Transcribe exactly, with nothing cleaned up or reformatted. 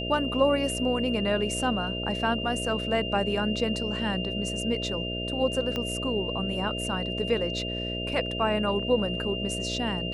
One glorious morning in early summer, I found myself led by the ungentle hand of Missus Mitchell towards a little school on the outside of the village, kept by an old woman called Missus Shand.